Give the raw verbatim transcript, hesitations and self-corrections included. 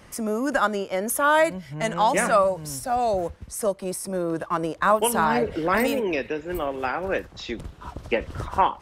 smooth on the inside, mm-hmm. and also yeah. so silky smooth on the outside. Well, li lining I mean, it doesn't allow it to get caught.